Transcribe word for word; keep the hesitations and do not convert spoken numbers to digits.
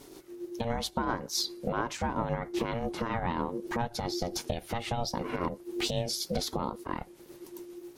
In response, Matra owner Ken Tyrell protested to the officials and had Pease disqualified.